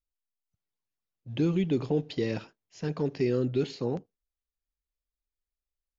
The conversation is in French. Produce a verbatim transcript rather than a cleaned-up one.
deux rue de Grand Pierre, cinquante et un, deux cents,